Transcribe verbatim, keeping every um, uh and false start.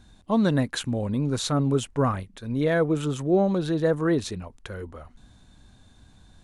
On the next morning the sun was bright, and the air was as warm as it ever is in October.